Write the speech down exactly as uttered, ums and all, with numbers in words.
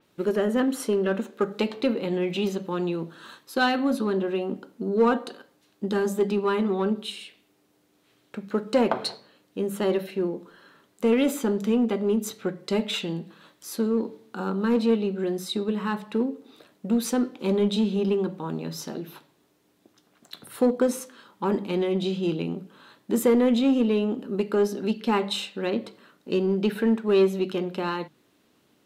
because as I'm seeing a lot of protective energies upon you. So I was wondering, what does the divine want to protect inside of you? There is something that needs protection. So uh, my dear Librans, you will have to do some energy healing upon yourself. Focus on energy healing. This energy healing, because we catch, right? In different ways we can catch.